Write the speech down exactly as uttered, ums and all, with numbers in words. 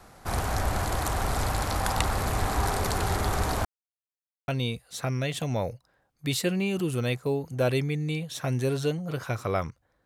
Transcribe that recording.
खामानि सान्नाय समाव, बिसोरनि रुजुनायखौ दारिमिननि सानजेरजों रोखा खालाम।